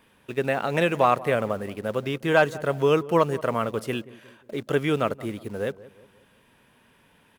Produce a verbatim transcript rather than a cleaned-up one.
നൽകുന്ന അങ്ങനെ ഒരു വാർത്തയാണ് വന്നിരിക്കുന്നത്. അപ്പോൾ ദീപ്തിയുടെ ആ ഒരു ചിത്രം വേൾപൂൾ എന്ന ചിത്രമാണ് കൊച്ചിയിൽ ഈ പ്രിവ്യൂ നടത്തിയിരിക്കുന്നത്.